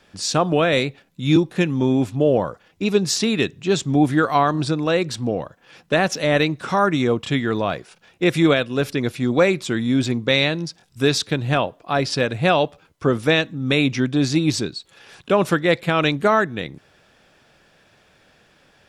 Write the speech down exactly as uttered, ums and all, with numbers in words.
Some way you can move more. Even seated, just move your arms and legs more. That's adding cardio to your life. If you add lifting a few weights or using bands, this can help. I said help prevent major diseases. Don't forget counting gardening.